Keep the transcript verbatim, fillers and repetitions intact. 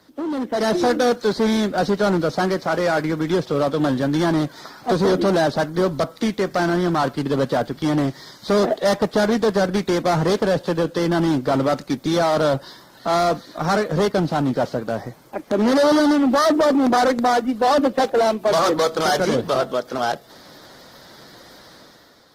ਉਹ ਮਿਲ ਕਰਿਆ ਸਰ ਤੁਸੀਂ ਅਸੀਂ ਤੁਹਾਨੂੰ ਦੱਸਾਂਗੇ ਸਾਰੇ ਆਡੀਓ ਵੀਡੀਓ ਸਟੋਰਾਂ ਤੋਂ ਮਿਲ ਜਾਂਦੀਆਂ ਨੇ ਤੁਸੀਂ ਉੱਥੋਂ ਲੈ ਸਕਦੇ ਹੋ। ਬੱਤੀ ਟੇਪਾਂ ਇਹਨਾਂ ਦੀਆਂ ਮਾਰਕੀਟ ਦੇ ਵਿੱਚ ਆ ਚੁੱਕੀਆਂ ਨੇ। ਸੋ ਇੱਕ ਚੜ੍ਹਦੀ ਤੋਂ ਚੜ੍ਹਦੀ ਟੇਪ ਆ ਹਰੇਕ ਰਸਤੇ ਦੇ ਉੱਤੇ ਇਹਨਾਂ ਨੇ ਗੱਲਬਾਤ ਕੀਤੀ ਆ ਔਰ ਹਰ ਹਰੇਕ ਇਨਸਾਨ ਨਹੀਂ ਕਰ ਸਕਦਾ ਹੈ। ਅੱਛਾ ਮੇਰੇ ਵੱਲੋਂ ਇਹਨਾਂ ਨੂੰ ਬਹੁਤ ਬਹੁਤ ਮੁਬਾਰਕਬਾਦ ਜੀ। ਬਹੁਤ ਅੱਛਾ ਕਲਾਮ ਪੜ੍ਹਿਆ। ਬਹੁਤ ਬਹੁਤ ਧੰਨਵਾਦ ਜੀ। ਬਹੁਤ ਬਹੁਤ ਧੰਨਵਾਦ।